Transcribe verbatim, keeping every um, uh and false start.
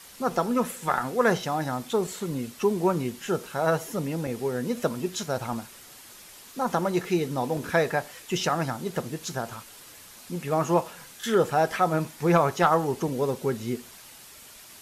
那咱们就反过来想想，这次你中国你制裁四名美国人，你怎么去制裁他们？那咱们也可以脑洞开一开，就想一想你怎么去制裁他。你比方说制裁他们不要加入中国的国籍，